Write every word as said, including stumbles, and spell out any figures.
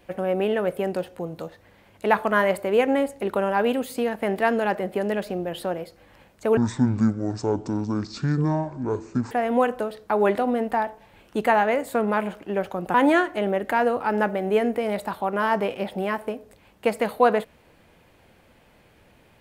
los nueve mil novecientos puntos. En la jornada de este viernes, el coronavirus sigue centrando la atención de los inversores. Según los últimos datos de China, la cifra de muertos ha vuelto a aumentar y cada vez son más los, los contagios. En España, el mercado anda pendiente en esta jornada de SNIACE, que este jueves